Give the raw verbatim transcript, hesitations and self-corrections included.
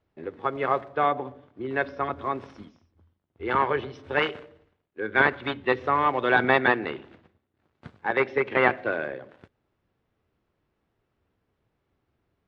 le premier octobre mille neuf cent trente-six et enregistré le vingt-huit décembre de la même année, avec ses créateurs